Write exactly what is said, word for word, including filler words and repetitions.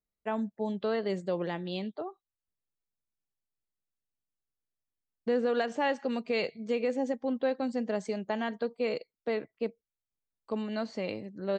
Era un punto de desdoblamiento. Desdoblar, ¿sabes? Como que llegues a ese punto de concentración tan alto que, pe- que como no sé, lo